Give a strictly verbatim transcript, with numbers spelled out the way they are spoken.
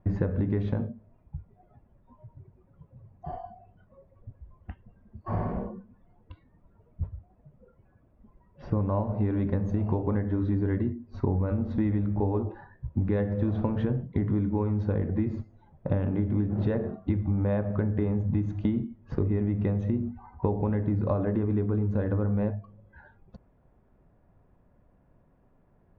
this application. So now here we can see coconut juice is ready. So once we will call get juice function, it will go inside this and it will check if map contains this key. So here we can see coconut is already available inside our map.